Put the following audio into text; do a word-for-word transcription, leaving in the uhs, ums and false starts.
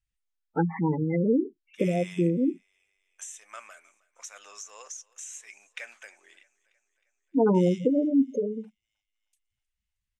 Ajá, creativo. Se maman, o sea, los dos se encantan, güey. No, qué bonito.